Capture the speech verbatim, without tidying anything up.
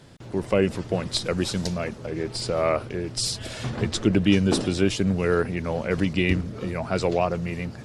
We're fighting for points every single night. Like it's uh, it's it's good to be in this position where, you know, every game, you know, has a lot of meaning,